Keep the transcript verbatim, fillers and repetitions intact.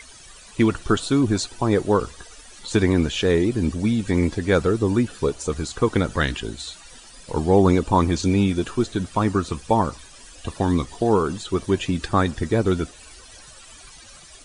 He would pursue his quiet work, sitting in the shade and weaving together the leaflets of his coconut branches, or rolling upon his knee the twisted fibers of bark to form the cords with which he tied together the